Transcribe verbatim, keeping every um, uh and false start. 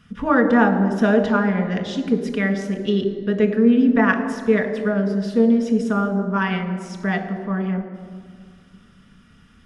Poor Dove was so tired that she could scarcely eat, but the greedy bat's spirits rose as soon as he saw the viands spread before him.